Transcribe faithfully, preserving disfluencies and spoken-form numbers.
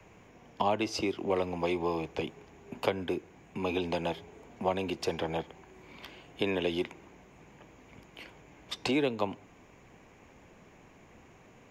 ஆடிசீர் வழங்கும் வைபவத்தை கண்டு மகிழ்ந்தனர், வணங்கிச் சென்றனர். இந்நிலையில் ஸ்ரீரங்கம்